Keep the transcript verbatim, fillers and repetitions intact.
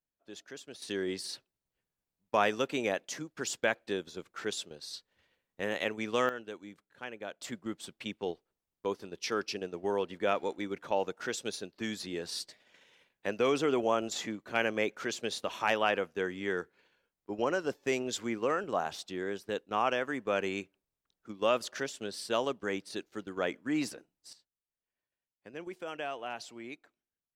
this Christmas series by looking at two perspectives of Christmas. And, and we learned that we've kind of got two groups of people, both in the church and in the world. You've got what we would call the Christmas enthusiast. And those are the ones who kind of make Christmas the highlight of their year. But one of the things we learned last year is that not everybody who loves Christmas celebrates it for the right reasons. And then we found out last week